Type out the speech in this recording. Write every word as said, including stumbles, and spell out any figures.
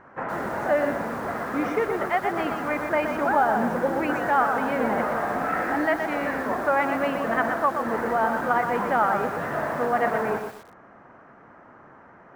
So you shouldn't ever need to replace your worms or restart the unit unless you, for any reason, have a problem with the worms, like they die for whatever reason.